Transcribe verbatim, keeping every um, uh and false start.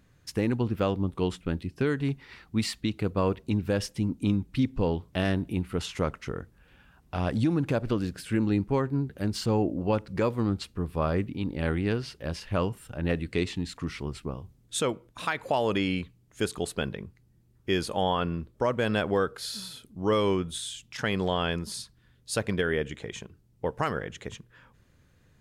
Sustainable Development Goals twenty thirty, we speak about investing in people and infrastructure. Uh, human capital is extremely important, and so what governments provide in areas as health and education is crucial as well. So high-quality fiscal spending is on broadband networks, roads, train lines, secondary education, or primary education.